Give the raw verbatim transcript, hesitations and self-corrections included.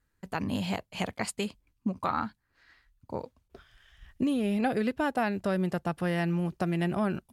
niin her- herkästi mukaan. Kun... Niin, no ylipäätään toimintatapojen muuttaminen on,